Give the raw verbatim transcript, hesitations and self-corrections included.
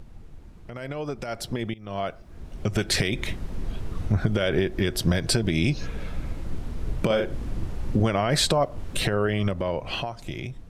And I know that that's maybe not the take that it, it's meant to be, but when I stopped caring about hockey,